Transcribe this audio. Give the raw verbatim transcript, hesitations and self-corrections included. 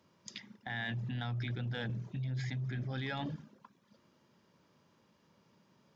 And now click on the new simple volume.